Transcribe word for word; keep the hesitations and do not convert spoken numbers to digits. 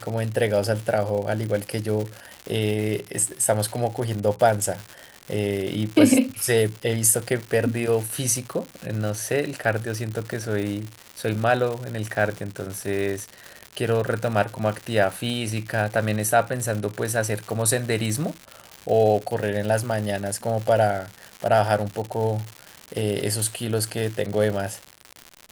como entregados al trabajo, al igual que yo, eh, es- estamos como cogiendo panza. Eh, y pues se- he visto que he perdido físico, eh, no sé, el cardio siento que soy, soy malo en el cardio, entonces quiero retomar como actividad física. También estaba pensando pues hacer como senderismo o correr en las mañanas como para, para bajar un poco eh, esos kilos que tengo de más.